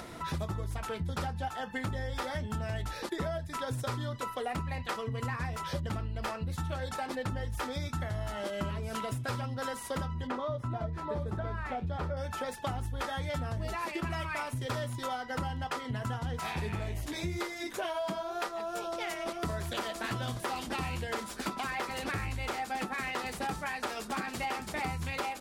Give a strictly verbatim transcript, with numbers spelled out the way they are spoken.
Of course I pray to Jah every day and night. The earth is just so beautiful and plentiful with life. The man, the man destroyed and it makes me cry. I am just a jungle soul of the most life. This is the Jah earth trespass with I and I. The black pass, yes, you are gonna run up in a night. It makes me cry. First of all, I love some guidance. I can mind the devil find a surprise upon them face. Me